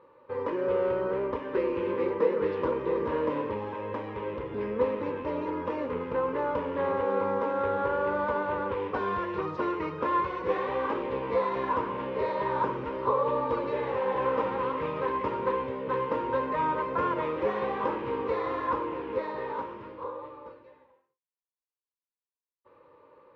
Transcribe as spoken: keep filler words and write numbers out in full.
Love, baby, there is no denying. You may be thinking, no, no, no, but you'll soon be crying, yeah, yeah, yeah, oh yeah, no doubt about it, yeah, yeah, yeah, oh yeah.